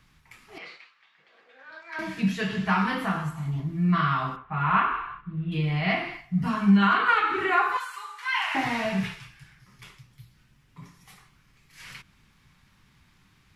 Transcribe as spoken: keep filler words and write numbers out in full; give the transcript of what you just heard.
I przeczytamy całe zdanie. Małpa je banana. Brawo, super!